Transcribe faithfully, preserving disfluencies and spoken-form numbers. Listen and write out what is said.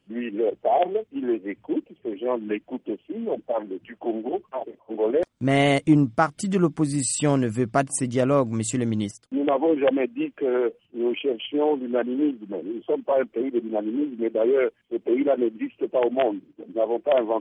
lui leur parle, il les écoute, ces gens l'écoutent aussi, on parle du Congo, des Congolais. Mais une partie de l'opposition ne veut pas de ces dialogues, monsieur le ministre. Nous n'avons jamais dit que nous cherchions l'unanimisme. Nous ne sommes pas un pays de l'unanimisme, mais d'ailleurs, ce pays-là n'existe pas au monde. Nous n'avons pas inventé